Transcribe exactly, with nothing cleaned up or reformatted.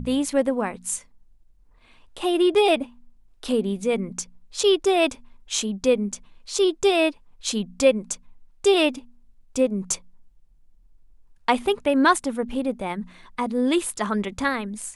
These were the words. Katie did. Katie didn't. She did. She didn't. She did. She didn't. Did. Didn't. I think they must have repeated them at least a hundred times.